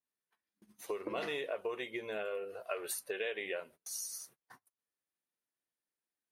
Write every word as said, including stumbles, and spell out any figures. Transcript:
For many Aboriginal Australians.